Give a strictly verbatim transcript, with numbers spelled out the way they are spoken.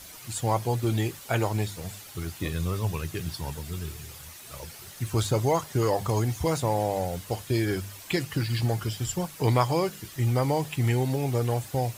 Ils sont abandonnés à leur naissance. Oui, parce qu'il y a une raison pour laquelle ils sont abandonnés. Alors, il faut savoir que, encore une fois, sans porter quelque jugement que ce soit, au Maroc, une maman qui met au monde un enfant